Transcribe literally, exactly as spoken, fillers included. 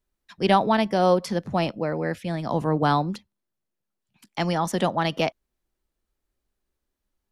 We don't want to go to the point where we're feeling overwhelmed. And we also don't want to get